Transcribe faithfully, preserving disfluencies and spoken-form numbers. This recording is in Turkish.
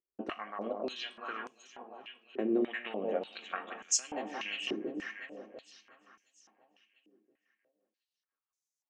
anlamlı olacaktır. Hem de mutlu olacaktır bence. Sen ne düşünüyorsun?